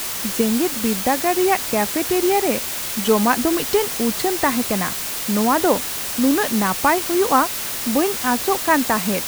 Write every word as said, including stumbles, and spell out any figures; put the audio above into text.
ᱡᱮᱜᱮᱫ ᱵᱤᱨᱫᱟᱹᱜᱟᱲ ᱨᱮᱭᱟᱜ ᱠᱮᱯᱷᱮᱴᱮᱨᱤᱭᱟ ᱨᱮ ᱡᱚᱢᱟᱜ ᱫᱚ ᱢᱤᱫᱴᱟᱝ ᱩᱪᱷᱟᱹᱱ ᱛᱟᱦᱮᱸ ᱠᱟᱱᱟ ᱾ ᱱᱚᱶᱟ ᱫᱚ ᱱᱩᱱᱟᱹᱜ ᱱᱟᱯᱟᱭ ᱦᱩᱭᱩᱜᱼᱟ ᱵᱟᱹᱧ ᱟᱸᱥᱚᱜ ᱠᱟᱱ ᱛᱟᱦᱮᱸᱫ ᱾